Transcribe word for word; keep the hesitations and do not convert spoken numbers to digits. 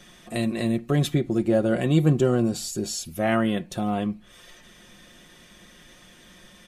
and and it brings people together. And even during this this variant time,